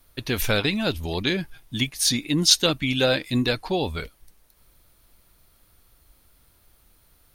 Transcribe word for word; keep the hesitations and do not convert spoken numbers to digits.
Seit er verringert wurde, liegt sie instabiler in der Kurve.